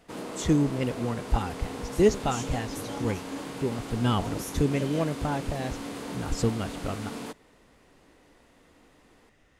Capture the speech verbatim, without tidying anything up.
Two-Minute Warning Podcast. This podcast is great, doing phenomenal. Two-Minute Warning Podcast, not so much, but I'm not.